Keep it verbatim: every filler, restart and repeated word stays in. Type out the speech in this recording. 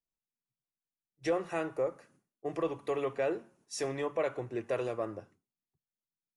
John Hancock, un productor local, se unió para completar la banda.